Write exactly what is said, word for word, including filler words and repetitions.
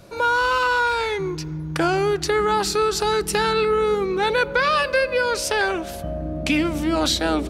Mind! Go to Russell's hotel room and abandon yourself. Give yourself